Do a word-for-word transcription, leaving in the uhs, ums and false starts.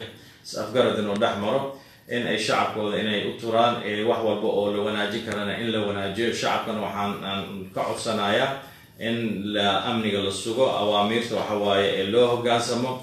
afgaradan oo dhaxmaro in ay shacabkooda inay u turaan ee wax walba oo la wanaajin karana in la wanaajiyo shacabkan waxaan ka codsanayaa in la amniga la sugo awaamirta waxa waaye ee loo hoggaansamo